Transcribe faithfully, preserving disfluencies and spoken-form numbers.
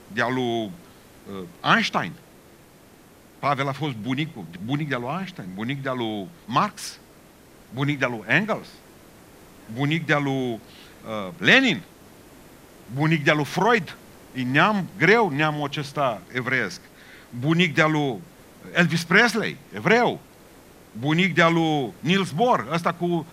de al lui uh, Einstein. Pavel a fost bunicul, bunic de al lui Einstein, bunic de al lui Marx, bunic de al lui Engels, bunic de al lui uh, Lenin, bunic de al lui Freud, e neam greu, neamul acesta evreiesc, bunic de al lui Elvis Presley, evreu, bunic de al lui Niels Bohr, ăsta cu